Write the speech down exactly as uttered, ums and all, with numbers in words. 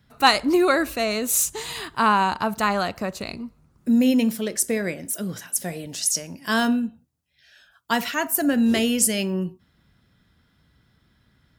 but newer phase uh, of dialect coaching? Meaningful experience. Oh, that's very interesting. Um, I've had some amazing